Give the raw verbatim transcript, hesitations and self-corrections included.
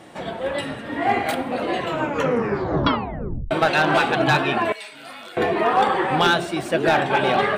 Makan-makan daging. Masih segar beliau.